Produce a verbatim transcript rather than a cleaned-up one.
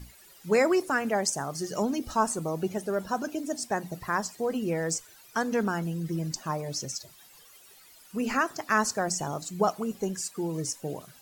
Where we find ourselves is only possible because the Republicans have spent the past forty years undermining the entire system. We have to ask ourselves what we think school is for.